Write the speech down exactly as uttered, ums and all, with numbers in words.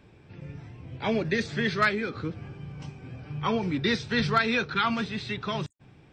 I want this fish right here, cuz. I want me this fish right here, cuz. How much this shit cost?